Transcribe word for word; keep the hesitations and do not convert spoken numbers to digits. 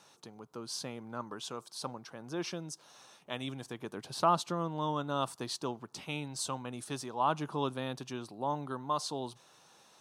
with those same numbers. So if someone transitions, and even if they get their testosterone low enough, they still retain so many physiological advantages, longer muscles.